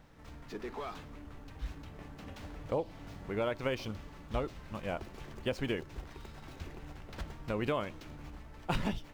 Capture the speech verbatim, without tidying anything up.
C'était quoi? Oh, we got activation. Nope, not yet. Yes, we do. No, we don't.